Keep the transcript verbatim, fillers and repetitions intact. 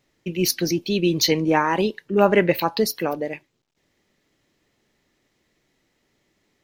I dispositivi incendiari lo avrebbe fatto esplodere.